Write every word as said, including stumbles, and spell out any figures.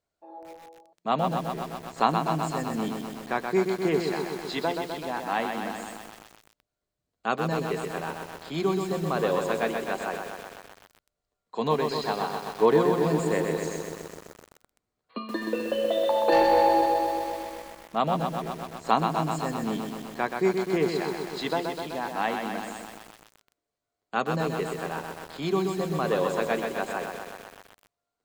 まもなくさんばん線に各駅停車千葉行きが参ります。危ないですから黄色い線までお下がりください。この列車はご両編成です。まもなくさんばん線に各駅停車千葉行きが参ります。危ないですから黄色い線までお下がりください。